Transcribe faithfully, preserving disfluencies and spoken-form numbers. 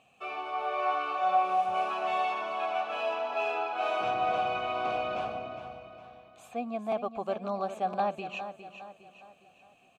Синє небо повернулося набіч.